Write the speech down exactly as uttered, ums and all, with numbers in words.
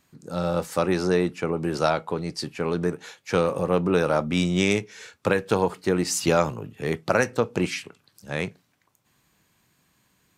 farizeji, čo robili zákonníci, čo robili, čo robili rabíni, preto ho chtěli stiahnuť. Hej. Preto prišli. Hej.